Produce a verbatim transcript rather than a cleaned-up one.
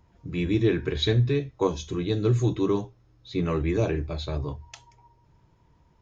Vivir el presente construyendo el futuro sin olvidar el pasado.